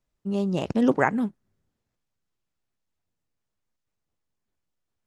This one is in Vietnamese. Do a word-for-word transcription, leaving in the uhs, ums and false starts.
Nghe nhạc mấy lúc rảnh không?